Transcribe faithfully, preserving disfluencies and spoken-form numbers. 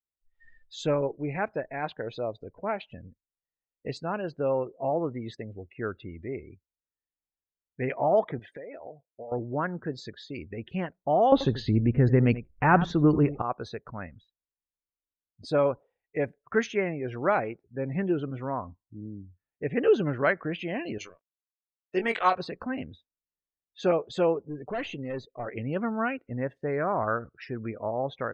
So we have to ask ourselves the question, it's not as though all of these things will cure T B. They all could fail, or one could succeed. They can't all succeed because they make absolutely opposite claims. So if Christianity is right, then Hinduism is wrong. Mm. If Hinduism is right, Christianity is wrong. They make opposite claims. So, so the question is, are any of them right? And if they are, should we all start